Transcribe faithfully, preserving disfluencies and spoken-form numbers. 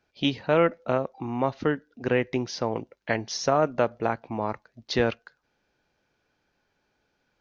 He heard a muffled grating sound and saw the black mark jerk.